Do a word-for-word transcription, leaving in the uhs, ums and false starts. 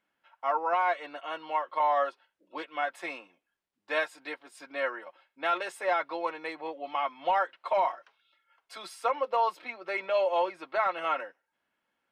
I ride in the unmarked cars with my team. That's a different scenario. Now, let's say I go in the neighborhood with my marked car. To some of those people, they know, oh, he's a bounty hunter.